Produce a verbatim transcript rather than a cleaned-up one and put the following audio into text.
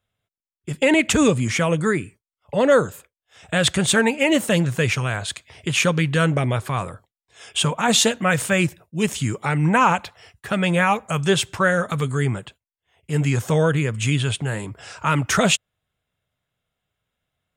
If any two of you shall agree on earth as concerning anything that they shall ask, it shall be done by my Father. So I set my faith with you. I'm not coming out of this prayer of agreement in the authority of Jesus' name. I'm trusting